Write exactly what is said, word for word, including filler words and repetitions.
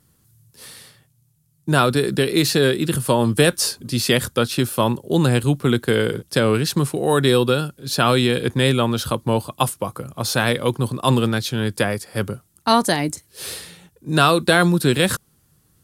Nou, de, er is uh, in ieder geval een wet die zegt dat je van onherroepelijke terrorisme veroordeelden zou je het Nederlanderschap mogen afpakken als zij ook nog een andere nationaliteit hebben. Altijd? Nou, daar moet de rechter